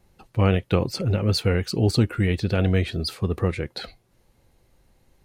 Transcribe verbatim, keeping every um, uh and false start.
Bionic Dots and Atmospherics also created animations for the project.